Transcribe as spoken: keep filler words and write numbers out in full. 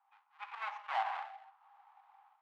Weakness क्या है?